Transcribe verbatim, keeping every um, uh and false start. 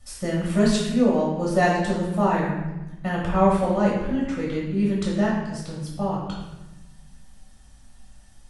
Then fresh fuel was added to the fire, and a powerful light penetrated even to that distant spot.